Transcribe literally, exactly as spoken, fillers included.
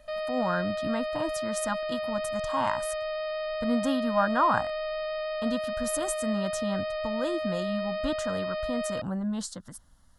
performed, you may fancy yourself equal to the task, but indeed you are not. And if you persist in the attempt, believe me, you will bitterly repent it when the mischief is